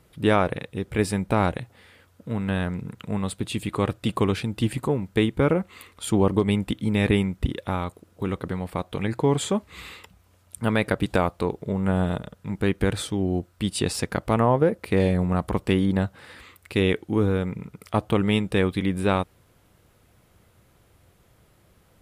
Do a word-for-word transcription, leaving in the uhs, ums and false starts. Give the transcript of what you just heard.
studiare e presentare un, uno specifico articolo scientifico, un paper su argomenti inerenti a quello che abbiamo fatto nel corso. A me è capitato un, un paper su P C S K nove, che è una proteina che uh, attualmente è utilizzata